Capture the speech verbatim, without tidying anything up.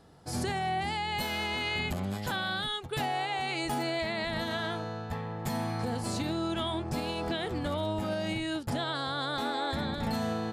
Say I'm crazy, 'cause you don't think I know what you've done.